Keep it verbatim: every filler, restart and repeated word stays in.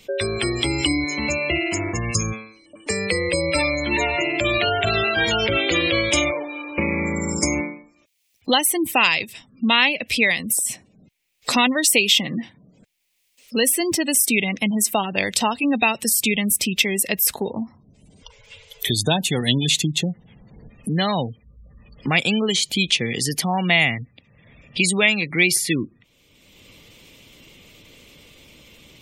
Lesson five. My appearance. Conversation. Listen to the student and his father talking about the student's teachers at school. Is that your English teacher? No. My English teacher is a tall man. He's wearing a gray suit.